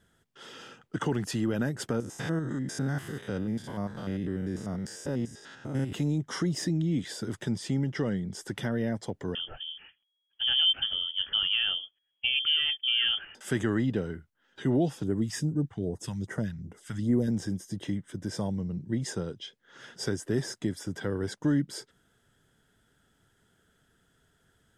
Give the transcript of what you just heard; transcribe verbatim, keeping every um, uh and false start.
According to U N experts, terror groups in Africa linked to Al-Qaeda and Islamic State are making increasing use of consumer drones to carry out operations. Figueiredo, who authored a recent report on the trend for the U N's Institute for Disarmament Research, says this gives the terrorist groups